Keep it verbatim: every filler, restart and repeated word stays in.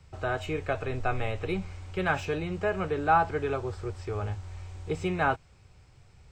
a circa trenta metri, che nasce all'interno dell'atrio della costruzione e si innalza